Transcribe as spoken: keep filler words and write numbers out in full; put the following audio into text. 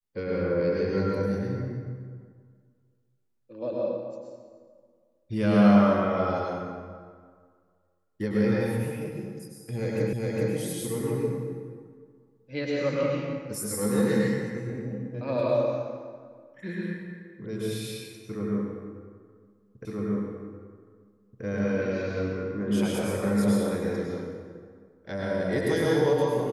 آه، الإمام المهدي. غلط. هي يا بقينا في حتة. هي كانت هي كانت مش استراليا. هي استراليا. استراليا. اه. مش استراليا. استراليا. آه مش عايز أسألك عن سؤال تاني طيب. آه إيه طيب هو أطول